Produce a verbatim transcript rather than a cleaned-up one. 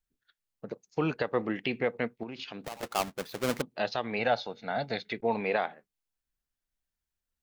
मतलब full capability पे अपने पूरी क्षमता पे काम कर सके, मतलब ऐसा मेरा सोचना है, दृष्टिकोण मेरा है।